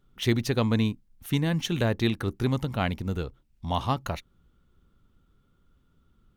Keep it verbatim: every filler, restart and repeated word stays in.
ക്ഷമിച്ച company financial ഡാറ്റയിൽ കൃത്രിമത്വം കാണിക്കുന്നത് മഹാകഷ്